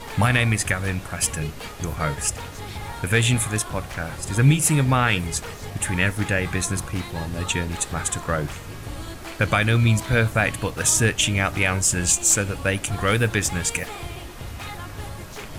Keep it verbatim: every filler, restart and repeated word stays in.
My name is Gavin Preston, your host. The vision for this podcast is a meeting of minds between everyday business people on their journey to master growth. They're by no means perfect, but they're searching out the answers so that they can grow their business. Get